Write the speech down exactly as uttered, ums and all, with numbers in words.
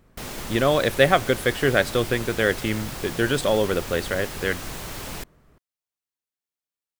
You know, if they have good fixtures, I still think that they're a team. They're just all over the place, right? They're